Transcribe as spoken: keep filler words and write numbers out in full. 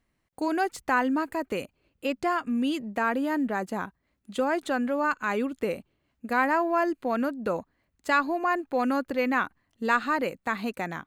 ᱠᱚᱱᱚᱡ ᱛᱟᱞᱢᱟ ᱠᱟᱛᱮ ᱮᱴᱟᱜ ᱢᱤᱫ ᱫᱟᱲᱮᱭᱟᱱ ᱨᱟᱡᱟ, ᱡᱚᱭ ᱪᱚᱱᱫᱨᱚ ᱟᱜ ᱟᱹᱭᱩᱨ ᱛᱮ ᱜᱟᱲᱳᱣᱟᱞ ᱯᱚᱱᱚᱛ ᱫᱚ ᱪᱟᱦᱚᱢᱟᱱ ᱯᱚᱱᱚᱛ ᱨᱮᱱᱟᱜ ᱞᱟᱦᱟ ᱨᱮ ᱛᱟᱦᱮᱸ ᱠᱟᱱᱟ ᱾